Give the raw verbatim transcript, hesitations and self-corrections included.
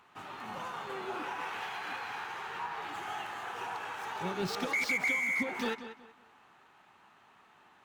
Well, the Scots have gone quickly.